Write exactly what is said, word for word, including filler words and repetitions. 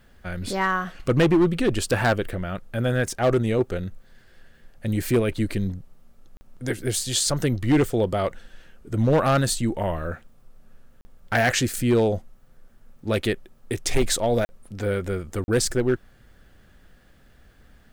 Yeah. But maybe it would be good just to have it come out, and then it's out in the open, and you feel like you can... There's, there's just something beautiful about... The more honest you are, I actually feel like it, it takes all that... The, the, the risk that we're...